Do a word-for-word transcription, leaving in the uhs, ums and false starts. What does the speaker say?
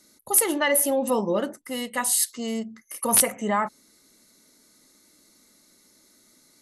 Consegues-me dar assim um valor de que, que achas que, que consegue tirar?